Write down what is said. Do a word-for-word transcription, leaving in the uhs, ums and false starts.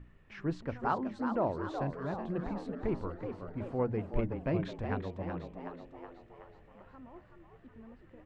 Risk a thousand dollars sent wrapped in a piece of paper before they'd pay the banks to handle the money.